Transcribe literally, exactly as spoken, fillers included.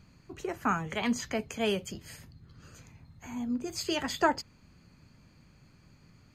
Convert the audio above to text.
van Renske Creatief. Um, dit is Vera Start.